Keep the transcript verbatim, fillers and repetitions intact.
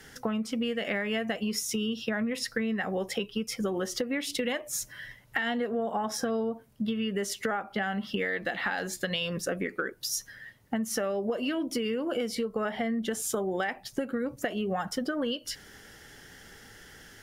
It's going to be the area that you see here on your screen that will take you to the list of your students. And it will also give you this drop down here that has the names of your groups. And so what you'll do is you'll go ahead and just select the group that you want to delete.